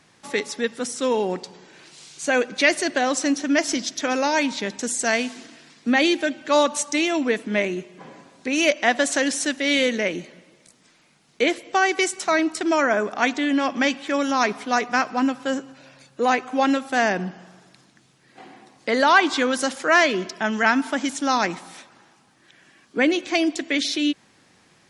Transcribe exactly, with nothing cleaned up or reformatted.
prophets with the sword. So Jezebel sent a message to Elijah to say, "May the gods deal with me, be it ever so severely. If by this time tomorrow I do not make your life like that one of the like one of them." Elijah was afraid and ran for his life. When he came to Beersheba,